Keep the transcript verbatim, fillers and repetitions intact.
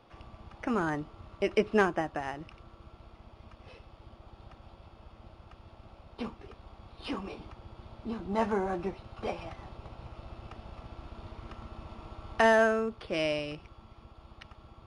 Come on. It, it's not that bad. Stupid human. You'll never understand. Okay.